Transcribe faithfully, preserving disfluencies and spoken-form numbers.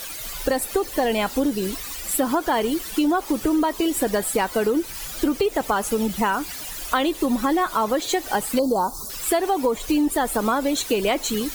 प्रस्तुत करण्यापूर्वी सहकारी किंवा कुटुंबातील सदस्याकडून त्रुटी तपासून घ्या आणि तुम्हाला आवश्यक असलेल्या सर्व गोष्टींचा समावेश केल्याची